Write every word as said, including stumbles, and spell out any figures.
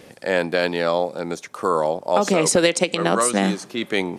and Danielle and Mister Curl. Also, okay, so they're taking notes Rosie now. Rosie is keeping